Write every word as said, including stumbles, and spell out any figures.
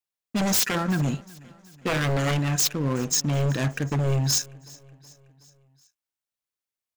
In astronomy, there are nine asteroids named after the Muse.